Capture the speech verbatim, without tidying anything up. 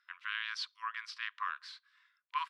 and various Oregon state parks. Both